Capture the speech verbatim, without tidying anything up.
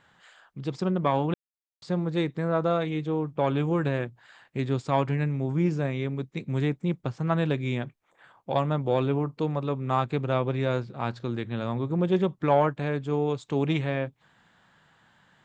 जब से मैंने बाहुबली से मुझे इतने ज्यादा ये जो टॉलीवुड है, ये जो साउथ इंडियन मूवीज हैं, ये मुझे मुझे इतनी पसंद आने लगी हैं। और मैं बॉलीवुड तो मतलब ना के बराबर ही आज आजकल देखने लगा हूं, क्योंकि मुझे जो प्लॉट है, जो स्टोरी है।